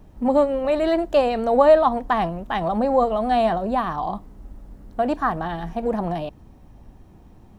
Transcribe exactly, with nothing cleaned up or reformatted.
มึงไม่ได้เล่นเกมนะเว้ยลองแต่งแต่งแล้วไม่เวิร์กแล้วไงอ่ะแล้วหย่าเหรอแล้วที่ผ่านมาให้กูทำไง